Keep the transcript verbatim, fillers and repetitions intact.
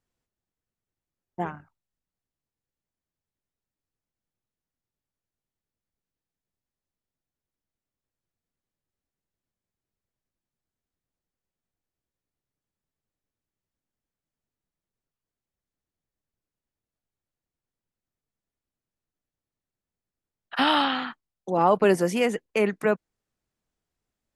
Ya. ¡Ah! Wow, pero eso sí es el